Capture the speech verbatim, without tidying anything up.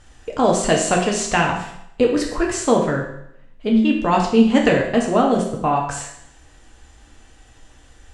Who else has such a staff? It was Quicksilver, and he brought me hither as well as the box.